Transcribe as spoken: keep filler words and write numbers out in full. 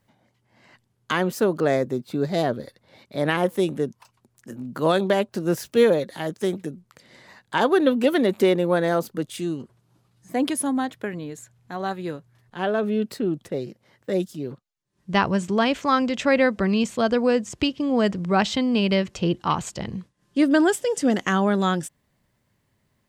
I'm so glad that you have it. And I think that going back to the spirit, I think that I wouldn't have given it to anyone else but you. Thank you so much, Bernice. I love you. I love you too, Tate. Thank you. That was lifelong Detroiter Bernice Leatherwood speaking with Russian native Tate Austin. You've been listening to an hour-long